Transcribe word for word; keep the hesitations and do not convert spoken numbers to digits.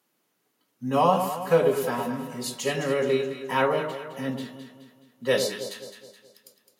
North Kurdufan is generally arid and desert.